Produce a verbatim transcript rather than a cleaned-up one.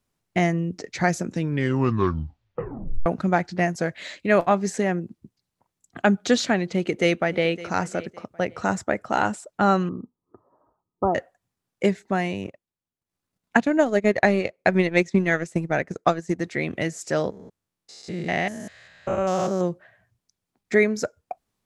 and try something new and then don't come back to dancer. You know, obviously I'm I'm just trying to take it day by day, day class at a cl- like class by class. Um but if my I don't know, like I I I mean it makes me nervous thinking about it because obviously the dream is still oh dreams